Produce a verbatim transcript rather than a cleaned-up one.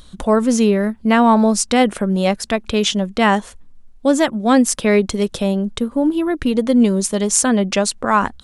Poor vizier, now almost dead from the expectation of death, was at once carried to the king, to whom he repeated the news that his son had just brought.